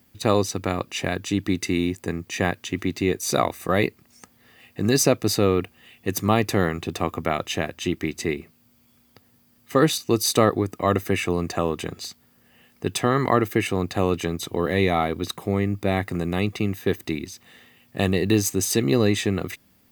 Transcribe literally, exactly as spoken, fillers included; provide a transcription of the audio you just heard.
tell us about ChatGPT than ChatGPT itself, right? In this episode, it's my turn to talk about ChatGPT. First, let's start with artificial intelligence. The term artificial intelligence, or A I, was coined back in the nineteen fifties, and it is the simulation of